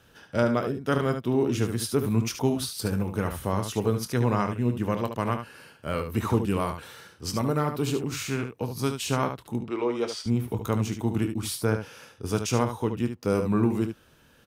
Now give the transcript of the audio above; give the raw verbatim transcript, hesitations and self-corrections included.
na internetu, že vy jste vnučkou scénografa Slovenského národního divadla pana Vychodila. Znamená to, že už od začátku bylo jasný v okamžiku, kdy už jste začala chodit mluvit